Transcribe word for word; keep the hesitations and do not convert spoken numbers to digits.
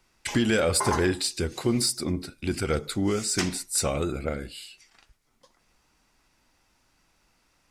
Beispiele aus der Welt der Kunst und Literatur sind zahlreich.